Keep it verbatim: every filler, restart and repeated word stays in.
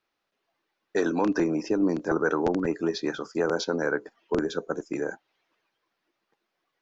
El monte inicialmente albergó una iglesia asociada a San Erc, hoy desaparecida.